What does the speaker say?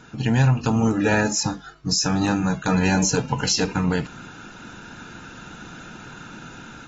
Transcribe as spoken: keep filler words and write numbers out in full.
Примером тому является, несомненно, Конвенция по кассетным боеприпасам.